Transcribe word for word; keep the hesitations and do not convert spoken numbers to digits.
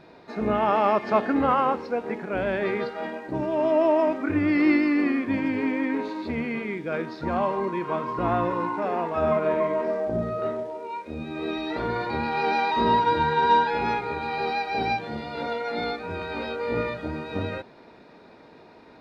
Cnac, ach na svetli krejs, to bridiš, ścigaj zjauni bazaltalaj.